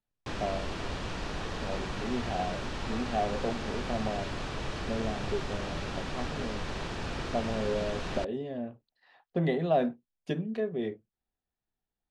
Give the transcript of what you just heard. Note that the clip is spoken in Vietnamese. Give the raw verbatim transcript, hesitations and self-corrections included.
Ờ, rồi những thợ những thợ tuân thủ sa mòn nên làm được ờ, thẩm thấu luôn. Xong rồi ờ, đẩy ờ, tôi nghĩ là chính cái việc